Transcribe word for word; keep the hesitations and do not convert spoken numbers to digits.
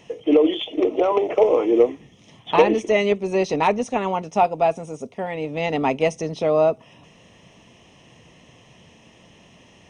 You know, you should, I mean, come on, you know. I understand your position. I just kind of wanted to talk about, since it's a current event and my guest didn't show up.